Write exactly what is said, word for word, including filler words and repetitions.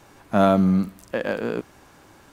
Um, uh,